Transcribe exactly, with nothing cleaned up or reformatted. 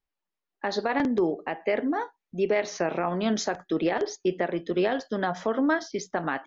Es varen dur a terme diverses reunions sectorials i territorials d'una forma sistemàtica.